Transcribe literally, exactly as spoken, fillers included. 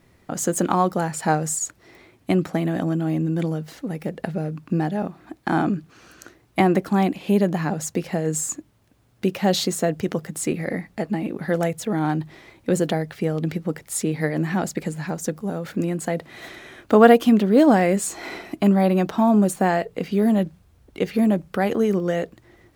So it's an all-glass house in Plano, Illinois, in the middle of like a, of a meadow. Um, and the client hated the house because because she said people could see her at night. Her lights were on. It was a dark field, and people could see her in the house because the house would glow from the inside. But what I came to realize in writing a poem was that if you're in a if you're in a brightly lit